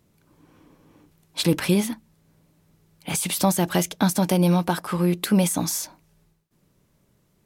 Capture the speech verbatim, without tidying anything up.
Je l'ai prise. La substance a presque instantanément parcouru tous mes sens.